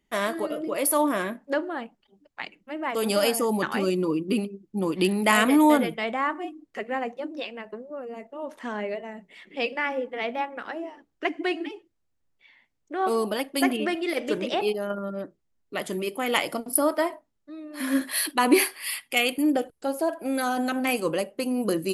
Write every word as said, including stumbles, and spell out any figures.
Hả? Của của ét o hả? Đúng rồi, bạn mấy bài Tôi cũng nhớ gọi là ét o một nổi. thời nổi đình nổi đình Đại đám đại đại đại luôn. đại đám ấy, thật ra là nhóm nhạc nào cũng gọi là có một thời gọi là, hiện nay thì lại đang nổi uh, Blackpink đấy, đúng không? Ừ, Blackpink thì Blackpink với lại chuẩn bị bê tê ét. ờ, lại chuẩn bị quay lại concert đấy. Ừ. Bà biết cái đợt concert ờ, năm nay của Blackpink bởi vì